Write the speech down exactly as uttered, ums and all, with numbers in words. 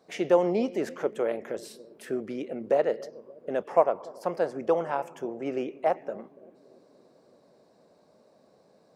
actually don't need these crypto anchors to be embedded in a product. Sometimes we don't have to really add them.